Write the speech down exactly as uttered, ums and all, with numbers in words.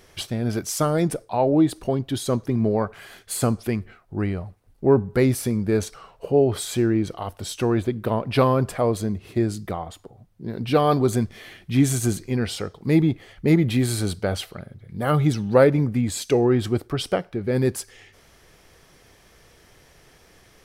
Understand is that signs always point to something more, something real. We're basing this whole series off the stories that John tells in his gospel. You know, John was in Jesus' inner circle, maybe, maybe Jesus' best friend. And now he's writing these stories with perspective, and it's